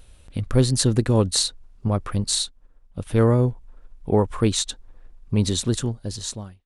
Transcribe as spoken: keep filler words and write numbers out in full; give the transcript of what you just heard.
In presence of the gods, my prince, a pharaoh or a priest means as little as a slave.